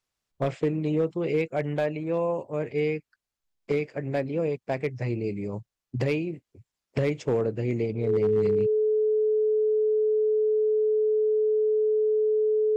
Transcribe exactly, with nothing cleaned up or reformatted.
और फिर लियो तू एक अंडा लियो, और एक एक अंडा लियो, एक पैकेट दही ले लियो। दही, दही छोड़, दही लेनी है, लेनी लेनी।